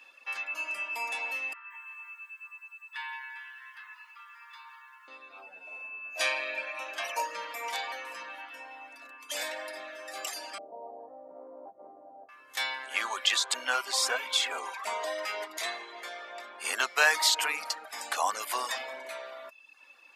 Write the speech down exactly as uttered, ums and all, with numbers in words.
You were just another sideshow in a backstreet carnival.